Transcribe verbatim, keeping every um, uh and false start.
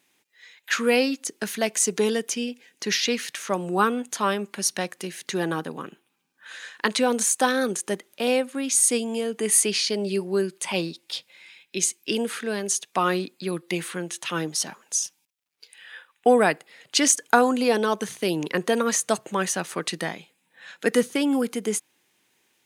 Create a flexibility to shift from one time perspective to another one. And to understand that every single decision you will take is influenced by your different time zones. Alright, just only another thing, and then I stop myself for today. But the thing with the decision